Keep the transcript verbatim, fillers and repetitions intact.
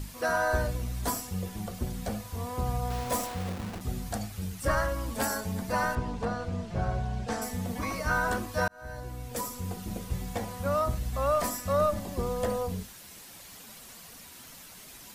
Dun, dun, dun, dun, dun, dun, dun. We are done. Oh, oh, oh, oh.